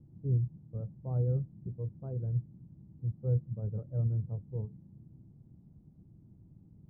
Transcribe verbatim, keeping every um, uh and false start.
He, for a fire, keeps silence, impressed by their elemental force.